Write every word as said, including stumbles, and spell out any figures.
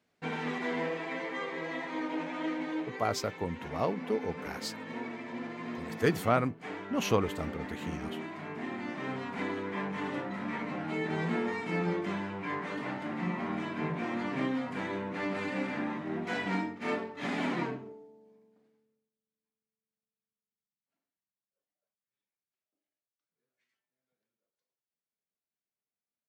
¿Qué pasa con tu auto o casa? Con State Farm no solo están protegidos.